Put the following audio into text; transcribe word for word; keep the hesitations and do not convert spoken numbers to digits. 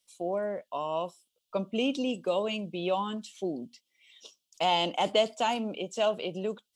four of completely going beyond food. And at that time itself, it looked